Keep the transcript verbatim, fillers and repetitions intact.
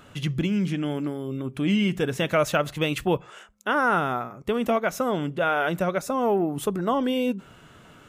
de brinde no, no, no Twitter, assim, aquelas chaves que vem, tipo, ah, tem uma interrogação, a interrogação é o sobrenome